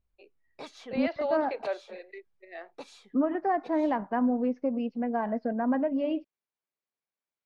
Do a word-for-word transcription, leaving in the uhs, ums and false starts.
तो ये मुझे सोच तो के करते हैं, देखते हैं। मुझे तो अच्छा नहीं लगता मूवीज के बीच में गाने सुनना, मतलब यही